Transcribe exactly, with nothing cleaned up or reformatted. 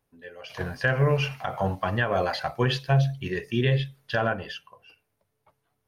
De los cencerros acompañaba las apuestas y decires chalanescos.